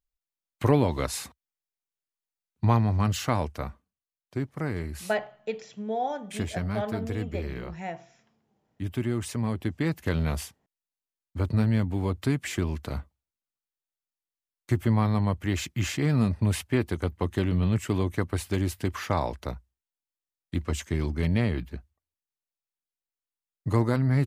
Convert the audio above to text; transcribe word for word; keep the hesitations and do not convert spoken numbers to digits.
Prologas. Mama man šalta. Tai praeis. Šešiametė drebėjo. Ji turėjo užsimauti pėdkelnes, bet namie buvo taip šilta. Kaip įmanoma prieš išeinant nuspėti, kad po kelių minučių lauke pasidarys taip šalta, ypač kai ilgai nejudi. Gal galime